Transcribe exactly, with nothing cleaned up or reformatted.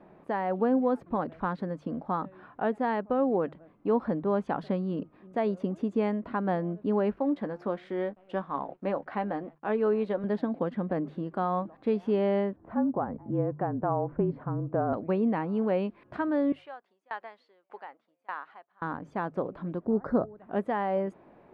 在 Wentworth Point 发生的情况，而在 Burwood 有很多小生意，在疫情期间，他们因为封城的措施，只好没有开门。而由于人们的生活成本提高，这些餐馆也感到非常的为难，因为他们需要提价，但是不敢提价，害怕吓走他们的顾客。而在